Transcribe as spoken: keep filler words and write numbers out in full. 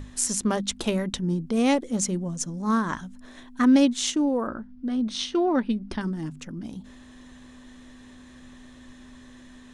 as much cared to me dead as he was alive. I made sure, made sure he'd come after me.